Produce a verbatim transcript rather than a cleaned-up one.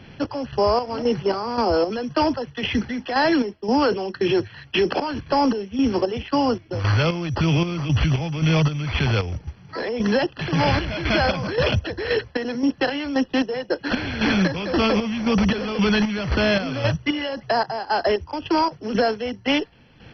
le confort, on est bien, euh, en même temps parce que je suis plus calme et tout, donc je, je prends le temps de vivre les choses. Zao est heureuse au plus grand bonheur de Monsieur Zao. Exactement, c'est le mystérieux Monsieur Z. On te fait un gros bisou en tout cas, bon anniversaire. Merci, à, à, à, à, franchement, vous avez des